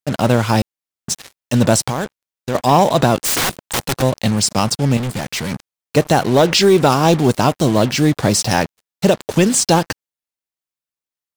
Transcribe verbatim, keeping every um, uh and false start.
and other high ends. And the best part? They're all about safe, ethical, and responsible manufacturing. Get that luxury vibe without the luxury price tag. Hit up quince dot com.